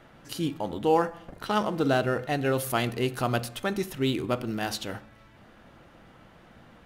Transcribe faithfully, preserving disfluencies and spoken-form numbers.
key on the door, climb up the ladder and they'll find a Combat twenty-three Weapon Master.